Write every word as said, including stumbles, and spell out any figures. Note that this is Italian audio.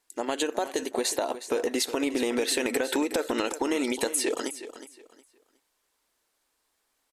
La maggior parte di quest'app è disponibile in versione gratuita con alcune limitazioni.